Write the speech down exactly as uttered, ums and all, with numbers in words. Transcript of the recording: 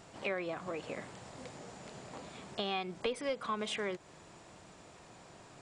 area right here. And basically a commissure is